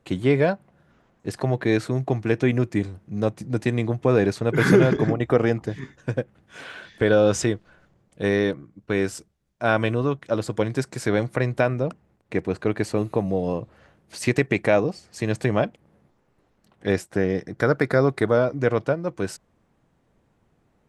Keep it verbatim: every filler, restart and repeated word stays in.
que llega es como que es un completo inútil, no, ti- no tiene ningún poder, es una persona común y corriente. Pero sí, eh, pues a menudo a los oponentes que se va enfrentando, que pues creo que son como siete pecados, si no estoy mal, este, cada pecado que va derrotando, pues